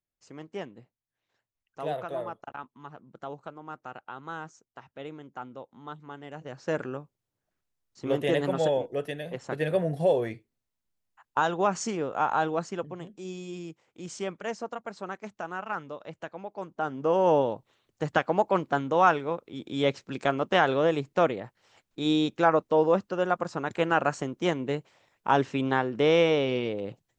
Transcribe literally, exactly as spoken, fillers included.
¿Sí me entiendes? Está Claro, buscando claro. matar a más, está buscando matar a más, está experimentando más maneras de hacerlo. ¿Sí me Lo tiene entiendes? No sé. como, lo tiene, lo tiene Exacto. como un hobby. Algo así, o- a- algo así lo pone. Ujú. Y, y siempre es otra persona que está narrando, está como contando, te está como contando algo y, y explicándote algo de la historia. Y claro, todo esto de la persona que narra se entiende al final